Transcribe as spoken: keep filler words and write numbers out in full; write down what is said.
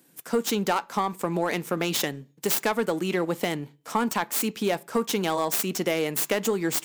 coaching dot com for more information. Discover the leader within. Contact C P F Coaching L L C today and schedule your